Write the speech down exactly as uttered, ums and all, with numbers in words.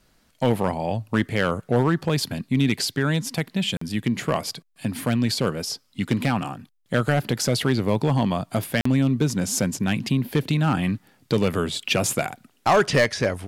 Overhaul, repair, or replacement, you need experienced technicians you can trust and friendly service you can count on. Aircraft Accessories of Oklahoma, a family-owned business since nineteen fifty-nine, delivers just that. Our techs have